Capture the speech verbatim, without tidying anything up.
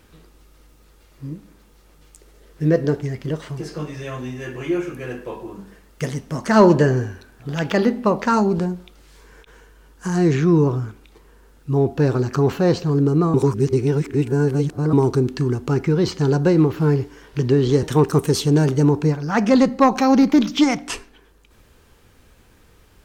Hmm. Mais maintenant, il y en a qui leur font. Qu'est-ce qu'on disait? On disait brioche ou galette pas chaude? Galette pas chaude. La galette pas chaude. Un jour, mon père la confesse dans le moment, comme tout, là, pas un curé, c'était un abbé, mais enfin, le deuxième, trente confessionnal, il dit à mon père, la galette pas chaude était le jet.